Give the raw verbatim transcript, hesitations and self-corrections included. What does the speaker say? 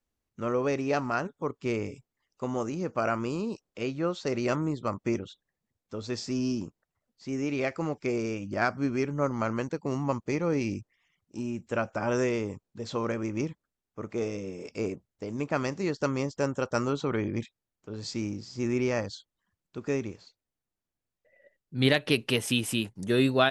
No lo vería mal porque, como dije, para mí ellos serían mis vampiros. Entonces sí, sí diría como que ya vivir normalmente como un vampiro y, y tratar de, de sobrevivir. Porque eh, técnicamente ellos también están tratando de sobrevivir. Entonces sí, sí diría eso. ¿Tú qué dirías? Mira que, que sí, sí, yo igual.